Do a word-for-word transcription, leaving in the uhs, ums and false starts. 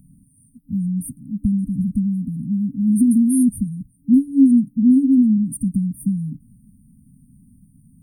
And then I don't have to worry about it. Whereas in reality, we really, we really know what's the best for you.